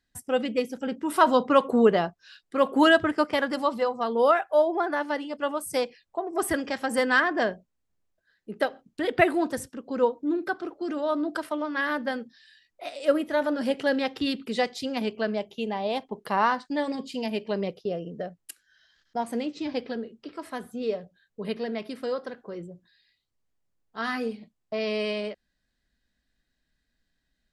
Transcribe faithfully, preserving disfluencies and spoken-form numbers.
providência. Eu falei, por favor, procura. Procura porque eu quero devolver o valor ou mandar a varinha para você. Como você não quer fazer nada? Então, pergunta se procurou. Nunca procurou, nunca falou nada. Eu entrava no Reclame Aqui, porque já tinha Reclame Aqui na época. Não, não tinha Reclame Aqui ainda. Nossa, nem tinha Reclame... O que, que eu fazia? O Reclame Aqui foi outra coisa. Ai, é...